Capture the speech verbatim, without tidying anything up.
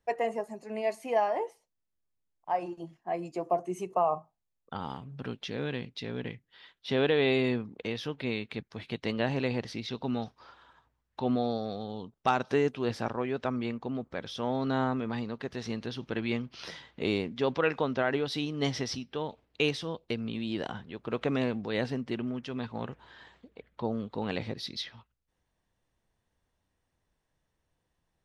competencias entre universidades, ahí, ahí yo participaba. Ah, pero chévere, chévere. Chévere eh, eso que, que pues que tengas el ejercicio como, como parte de tu desarrollo también como persona. Me imagino que te sientes súper bien. Eh, yo por el contrario sí necesito eso en mi vida. Yo creo que me voy a sentir mucho mejor con, con el ejercicio.